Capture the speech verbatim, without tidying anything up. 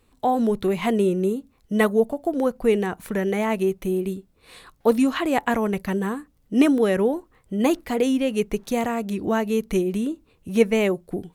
o mũtwe hanini na guoko kumwe kwĩna burana ya gĩtĩri. Ũthiũ harĩa aronekana nĩ mwerũ na aikarĩire gĩtĩ kĩa rangi wa gĩtĩri gĩtheũku.